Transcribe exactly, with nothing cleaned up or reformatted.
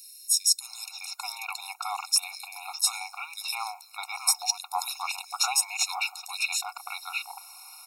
Сканирование карты перед закрытием, наверное, будет вам сложнее, по крайней мере, в вашем случае так и произошло.